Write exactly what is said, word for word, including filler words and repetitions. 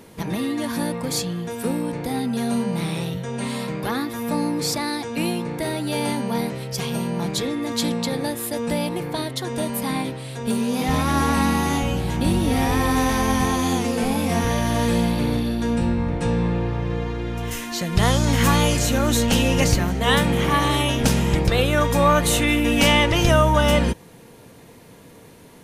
他没有喝过幸福的牛奶，刮风下雨的夜晚，小黑猫只能吃着垃圾堆里发臭的菜。咿呀咿呀咿呀，小男孩就是一个小男孩，没有过去也没有未来。